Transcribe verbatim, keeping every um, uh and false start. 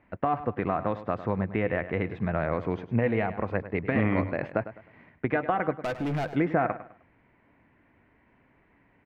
tahtotila nostaa Suomen tiede- ja kehitysmenojen osuus neljään prosenttiin B K T:stä, mikä tarkoittaisi lisää